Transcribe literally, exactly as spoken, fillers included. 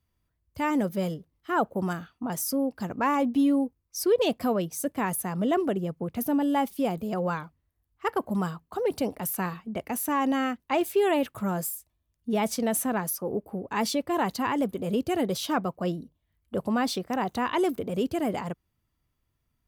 ta Nobel. Haka kuma masu karɓa biyu su ne kawai suka sami lambar yabo ta zaman lafiya da yawa. Haka kuma kwamitin ƙasa da ƙasa na Ivy Red Cross ya ci nasara sau uku a shekara ta alif da ɗari tara da sha bakwai da kuma shekara ta alif da ɗari tara da arba'in.